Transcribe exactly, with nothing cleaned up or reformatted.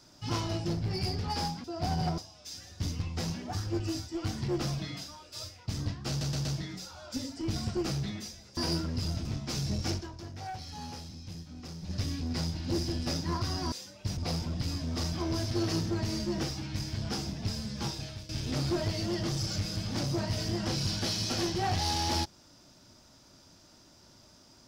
How does it feel, Rambo? Would you taste it? Just taste it. Listen tonight. I went to the greatest, the greatest, the greatest, and yeah.